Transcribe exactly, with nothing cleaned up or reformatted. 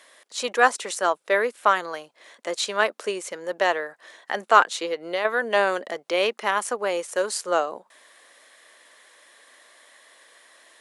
She dressed herself very finely, that she might please him the better, and thought she had never known a day pass away so slow.